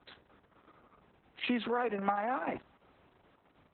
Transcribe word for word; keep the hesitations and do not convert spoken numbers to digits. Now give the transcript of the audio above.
She's right in my eyes.